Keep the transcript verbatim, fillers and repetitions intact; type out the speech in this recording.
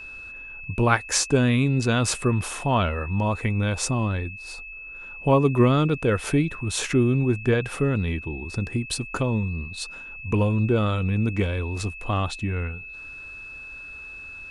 black stains as from fire marking their sides, while the ground at their feet was strewn with dead fir needles and heaps of cones blown down in the gales of past years.